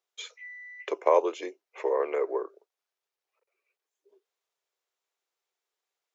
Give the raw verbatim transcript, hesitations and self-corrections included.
topology for our network.